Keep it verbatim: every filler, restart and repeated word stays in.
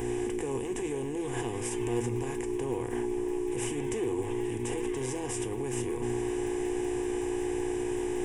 Go into your new house by the back door. If you do, you take disaster with you.